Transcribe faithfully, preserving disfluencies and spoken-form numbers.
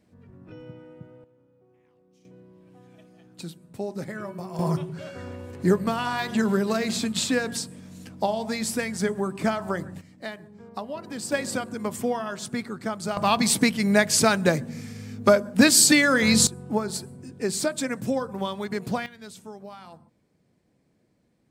Just pulled the hair on my arm. Your mind, your relationships, all these things that we're covering. And I wanted to say something before our speaker comes up. I'll be speaking next Sunday. But this series was is such an important one. We've been planning this for a while.